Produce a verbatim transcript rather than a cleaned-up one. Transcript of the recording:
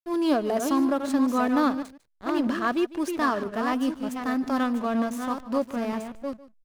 उनीहरूलाई संरक्षण गर्न अनि भावी पुस्ताहरूका लागि हस्तान्तरण गर्न सक्दो प्रयास